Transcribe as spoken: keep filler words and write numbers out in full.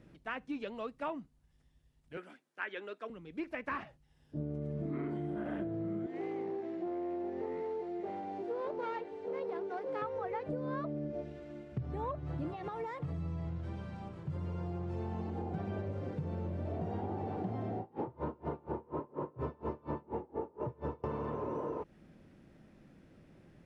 Thì ta chưa giận nội công. Được rồi, ta giận nội công rồi mày biết tay ta. Chú Út ơi, nó giận nội công rồi đó chú Út. Chú Út, dịnh nhà mau lên.